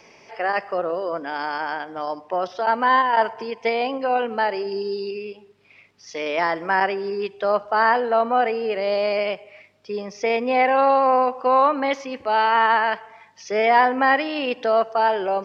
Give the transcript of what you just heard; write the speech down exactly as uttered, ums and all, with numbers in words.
Sacra corona, non posso amarti, tengo il marito. Se al marito fallo morire, ti insegnerò come si fa. Se al marito fallo